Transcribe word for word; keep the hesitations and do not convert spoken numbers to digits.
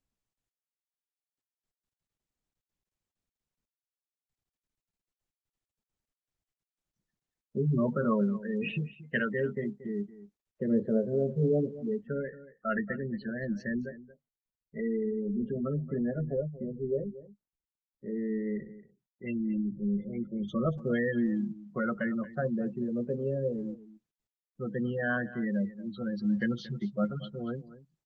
Sí, no, pero eh, creo que, que, que, que mencionaste un fútbol. De hecho, eh, ahorita que mencionas el Zelda, eh, mucho uno de los primeros juegos que yo jugué eh, en, en, en consolas fue el, fue el Ocarina of Time. De hecho, yo no tenía, el- no tenía que era consola de Nintendo sesenta y cuatro en su momento.